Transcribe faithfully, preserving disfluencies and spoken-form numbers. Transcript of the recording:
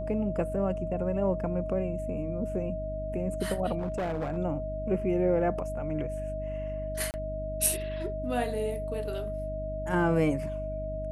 que nunca se va a quitar de la boca, me parece, no sé, tienes que tomar mucha agua, no, prefiero la pasta mil veces. Vale, de acuerdo. A ver,